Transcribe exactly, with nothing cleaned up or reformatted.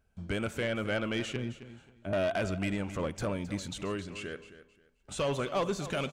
been a fan of animation uh, as a medium for like telling decent stories and shit. So I was like, oh, this is kind of